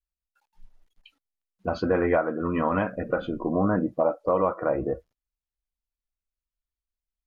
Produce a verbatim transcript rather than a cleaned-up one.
La sede legale dell'Unione è presso il comune di Palazzolo Acreide.